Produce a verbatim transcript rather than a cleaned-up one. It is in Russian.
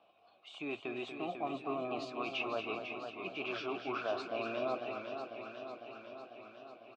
Всю эту весну он был не свой человек и пережил ужасные минуты.